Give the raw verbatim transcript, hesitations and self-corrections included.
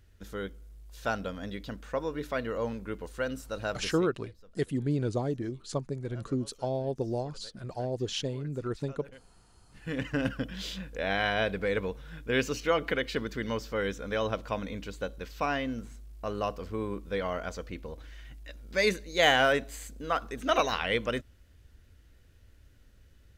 for fandom, and you can probably find your own group of friends that have assuredly, if you mean as I do, something that includes all the loss and all the shame that are thinkable. Yeah, debatable. There is a strong connection between most furries, and they all have common interests that defines a lot of who they are as a people. Bas- yeah, it's not it's not a lie, but it's